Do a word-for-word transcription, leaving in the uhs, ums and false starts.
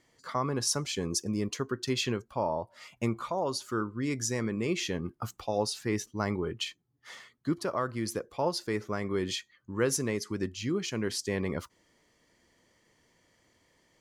common assumptions in the interpretation of Paul and calls for a re-examination of Paul's faith language. Gupta argues that Paul's faith language resonates with a Jewish understanding of